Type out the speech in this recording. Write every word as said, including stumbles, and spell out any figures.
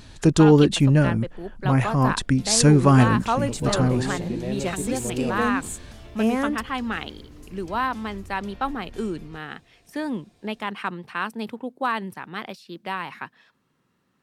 the door that you know, my heart beat so violently that I was... And หรือว่ามันจะมีเป้าหมายอื่นมาซึ่งในการทำทัสในทุกๆวันสามารถ achieve ได้ค่ะ